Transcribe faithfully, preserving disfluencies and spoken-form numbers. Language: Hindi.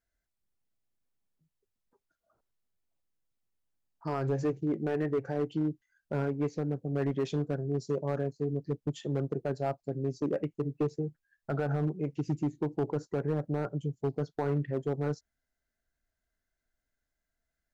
हाँ, जैसे कि मैंने देखा है कि अ, ये सब मतलब मेडिटेशन करने से और ऐसे मतलब कुछ मंत्र का जाप करने से या एक तरीके से अगर हम एक किसी चीज को फोकस कर रहे हैं, अपना जो फोकस पॉइंट है, जो हमारा